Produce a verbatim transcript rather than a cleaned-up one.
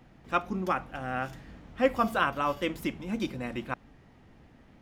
ครับคุณหวัดให้ความสะอาดเราเต็มสิบนี่ให้กี่คะแนนดีครับ